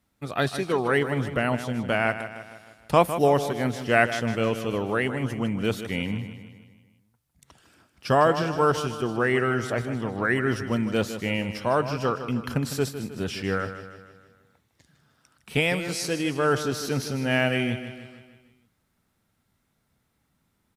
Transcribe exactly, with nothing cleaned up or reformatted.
I see the Ravens bouncing back. Tough loss against Jacksonville, so the Ravens win this game. Chargers versus the Raiders. I think the Raiders win this game. Chargers are inconsistent this year. Kansas City versus Cincinnati.